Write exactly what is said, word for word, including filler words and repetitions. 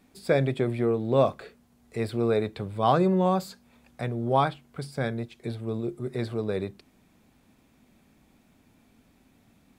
percentage of your look is related to volume loss and what percentage is, re is related